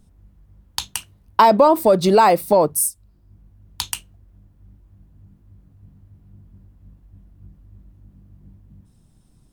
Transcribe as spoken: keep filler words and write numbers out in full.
I born for July fourth.